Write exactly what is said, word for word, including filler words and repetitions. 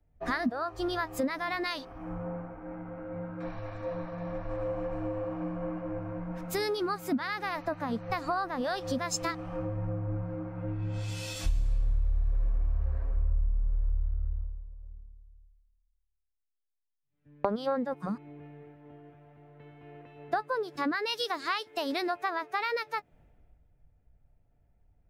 はあ、動機にはつながらない。普通にモスバーガーとか言った方が良い気がした。オニオンどこ？どこに玉ねぎが入っているのかわからなかった。